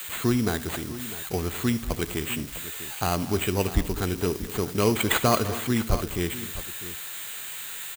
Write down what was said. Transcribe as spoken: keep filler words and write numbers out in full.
free magazine or the free publication, um, which a lot of people kind of don't, don't know. So it started as a free publication.